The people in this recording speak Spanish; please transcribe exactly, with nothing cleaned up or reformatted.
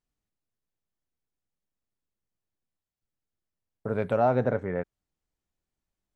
¿Protectorado a qué te refieres?